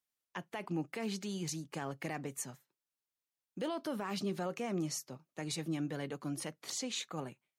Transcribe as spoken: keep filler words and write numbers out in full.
A tak mu každý říkal Krabicov. Bylo to vážně velké město, takže v něm byly dokonce tři školy